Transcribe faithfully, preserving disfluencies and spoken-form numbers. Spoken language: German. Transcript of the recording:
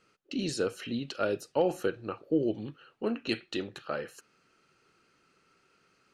Dieser flieht als Aufwind nach oben und gibt dem Greif.